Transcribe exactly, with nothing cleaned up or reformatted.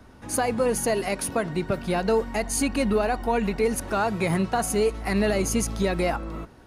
Cyber cell expert Deepak Yadav, HC के द्वारा call details का गहनता से एनालिसिस किया गया।